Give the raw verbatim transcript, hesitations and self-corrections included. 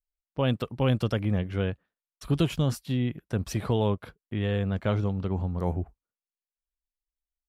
poviem to, poviem to tak inak, že v skutočnosti ten psychológ je na každom druhom rohu.